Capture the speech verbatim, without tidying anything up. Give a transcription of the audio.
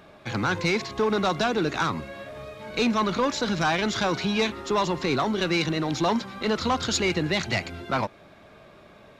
gemaakt heeft, tonen dat duidelijk aan. Een van de grootste gevaren schuilt hier, zoals op veel andere wegen in ons land, in het gladgesleten wegdek, waarop